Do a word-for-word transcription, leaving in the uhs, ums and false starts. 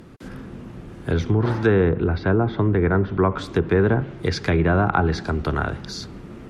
Els murs de la cel·la són de grans blocs de pedra escairada a les cantonades.